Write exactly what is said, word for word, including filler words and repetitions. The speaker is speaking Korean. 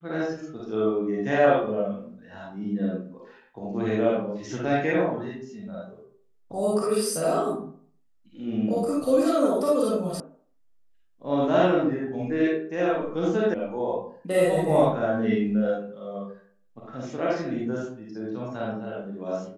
그래서 저기 대학은 한 이 년 공부해가 뭐 비슷한 경험을 했지 나도. 어, 그러셨어요? 어, 음. 그, 거기서는 어떤 거 전공하셨어요? 어 나는 이제 공대 대학 건설대라고 네네네. 토목공학관에 있는 어 컨스트럭션 인더스트리 저 종사하는 사람들이 와서